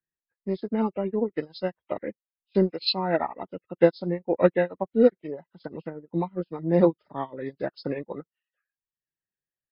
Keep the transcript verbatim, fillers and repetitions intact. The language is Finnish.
Niin sit meillä on toi julkinen sektori, synnytyssairaalat, jotka tiedätkö, niin kuin oikein jopa pyrkii ehkä semmoiseen niin kuin mahdollisimman neutraaliin tiedätkö, niin kuin